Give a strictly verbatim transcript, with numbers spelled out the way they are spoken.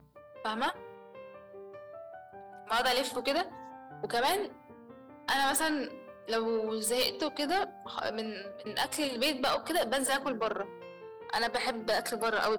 فاهمه؟ بقعد الف كده. وكمان انا مثلا لو زهقت وكده خ- من من اكل البيت بقى وكده بنزل اكل بره. انا بحب اكل بره قوي